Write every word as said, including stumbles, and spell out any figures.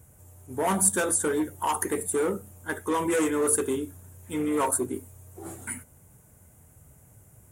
Bonestell studied architecture at Columbia University in New York City.